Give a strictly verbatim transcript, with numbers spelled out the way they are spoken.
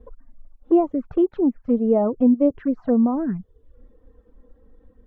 He has his teaching studio in Vitry-sur-Marne.